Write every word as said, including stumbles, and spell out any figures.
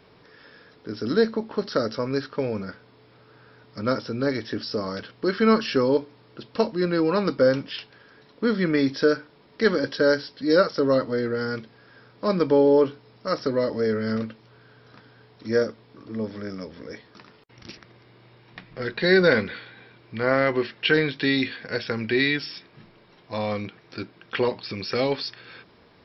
there's a little cutout on this corner, and that's the negative side. But if you're not sure, just pop your new one on the bench with your meter, give it a test. Yeah, that's the right way around. On the board, that's the right way around. Yep, lovely, lovely. Okay then, now we've changed the S M Ds on the clocks themselves.